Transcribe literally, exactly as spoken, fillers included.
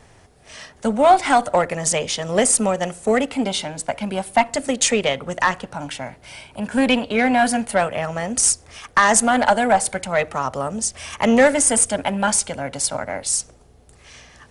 The World Health Organization lists more than forty conditions that can be effectively treated with acupuncture, including ear, nose, and throat ailments, asthma and other respiratory problems, and nervous system and muscular disorders.